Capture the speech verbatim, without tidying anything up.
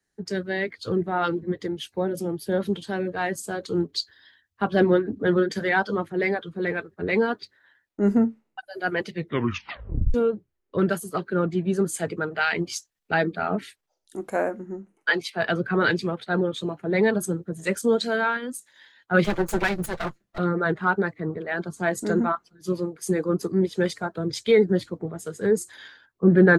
direkt und war mit dem Sport, also beim Surfen, total begeistert und habe dann mein, mein Volontariat immer verlängert und verlängert und verlängert. Mhm. Hat dann da im Endeffekt, glaube ich, und das ist auch genau die Visumszeit, die man da eigentlich bleiben darf. Okay. Mhm. Eigentlich, also kann man eigentlich mal auf drei Monate schon mal verlängern, dass man quasi sechs Monate da ist. Aber ich habe dann zur gleichen Zeit auch äh, meinen Partner kennengelernt. Das heißt, dann mhm. war sowieso so ein bisschen der Grund, so, ich möchte gerade noch nicht gehen, ich möchte gucken, was das ist. Und bin dann